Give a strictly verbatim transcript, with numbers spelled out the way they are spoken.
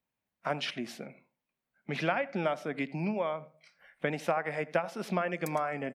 anschließe. Mich leiten lasse geht nur, wenn ich sage, hey, das ist meine Gemeinde,